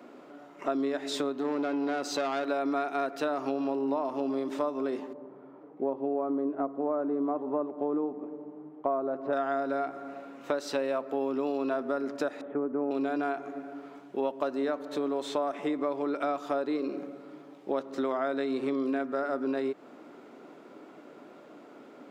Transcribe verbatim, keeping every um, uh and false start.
أم يحسدون الناس على ما آتاهم الله من فضله وهو من أقوال مرضى القلوب. قال تعالى: فسيقولون بل تحسدوننا وقد يقتل صاحبه الآخرين. واتل عليهم نبأ ابني